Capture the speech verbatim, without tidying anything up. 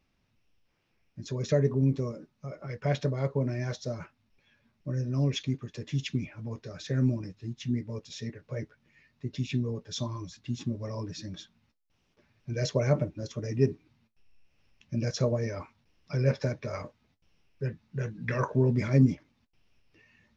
And so I started going to, I, I passed tobacco, and I asked uh, one of the knowledge keepers to teach me about the ceremony, to teach me about the sacred pipe, to teach me about the songs, to teach me about all these things. And that's what happened. That's what I did. And that's how I uh, I left that, uh, that, that dark world behind me.